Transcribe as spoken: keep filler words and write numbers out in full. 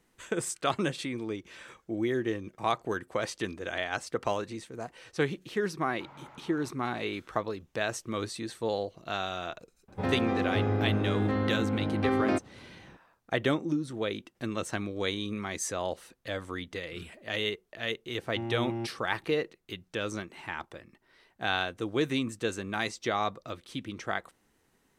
astonishingly weird and awkward question that I asked. Apologies for that. So he, here's my here's my probably best, most useful uh, thing that I, I know does make a difference. I don't lose weight unless I'm weighing myself every day. I, I if I don't track it, it doesn't happen. Uh, the Withings does a nice job of keeping track